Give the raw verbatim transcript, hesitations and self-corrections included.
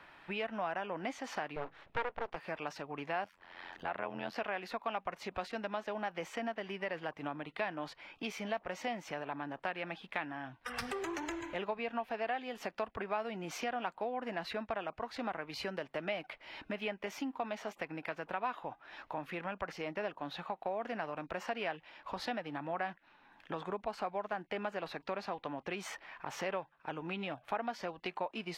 El gobierno hará lo necesario para proteger la seguridad. La reunión se realizó con la participación de más de una decena de líderes latinoamericanos y sin la presencia de la mandataria mexicana. El gobierno federal y el sector privado iniciaron la coordinación para la próxima revisión del TEMEC mediante cinco mesas técnicas de trabajo, confirma el presidente del Consejo Coordinador Empresarial, José Medina Mora. Los grupos abordan temas de los sectores automotriz, acero, aluminio, farmacéutico y distribución.